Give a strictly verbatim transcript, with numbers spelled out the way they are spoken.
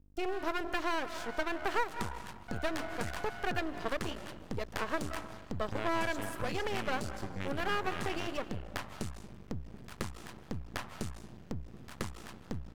किं भवन्तः श्रुतवन्तः? इदं कष्टप्रदं भवति यत् अहं बहुवारं स्वयमेव पुनरावर्तयेयम्।